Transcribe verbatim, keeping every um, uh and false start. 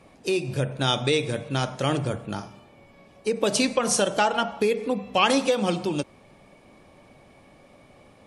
એક ઘટના, બે ઘટના, ત્રણ ઘટના, એ પછી પણ સરકારના પેટનું પાણી કેમ હલતું નથી?